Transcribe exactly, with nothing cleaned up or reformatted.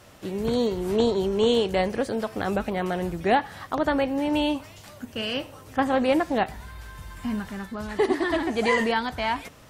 Ini, ini, ini. Dan terus untuk nambah kenyamanan juga, aku tambahin ini nih. Oke. Okay. Kerasa lebih enak nggak? Enak-enak banget. Jadi lebih hangat ya.